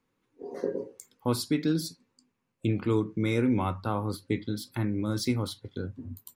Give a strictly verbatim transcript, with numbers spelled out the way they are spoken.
Hospitals include Mary Martha Hospitals and Mercy Hospital.